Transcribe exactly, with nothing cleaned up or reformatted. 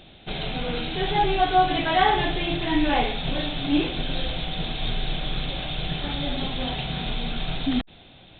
Yo ya tengo todo preparado, lo estoy esperando a él. ¿Sí?